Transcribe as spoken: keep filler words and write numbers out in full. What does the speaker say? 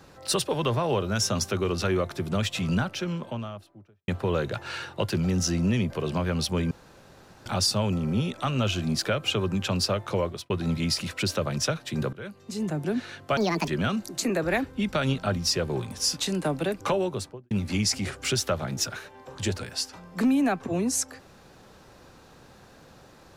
Co spowodowało renesans tego rodzaju aktywności i na czym ona współcześnie polega? O tym między innymi porozmawiam z moimi, a są nimi Anna Żylińska, przewodnicząca Koła Gospodyń Wiejskich w Przystawańcach. Dzień dobry. Dzień dobry. Pani Jolanta Ziemian. Dzień dobry. I pani Alicja Wołyniec. Dzień dobry. Koło Gospodyń Wiejskich w Przystawańcach. Gdzie to jest? Gmina Puńsk.